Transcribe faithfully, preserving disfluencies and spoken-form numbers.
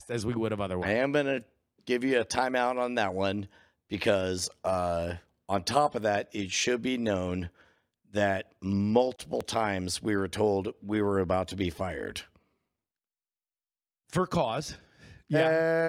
as we would have otherwise. I am going to give you a timeout on that one because uh, on top of that, it should be known that multiple times we were told we were about to be fired. For cause. Yeah.